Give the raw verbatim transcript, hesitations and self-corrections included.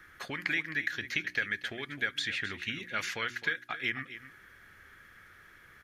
Grundlegende Kritik der Methoden der Psychologie erfolgte im